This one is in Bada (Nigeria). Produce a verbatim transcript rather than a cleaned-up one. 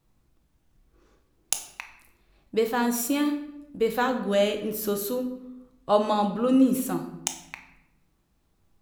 Befansien befa gwɛ nsoso ɔma blu ninsan.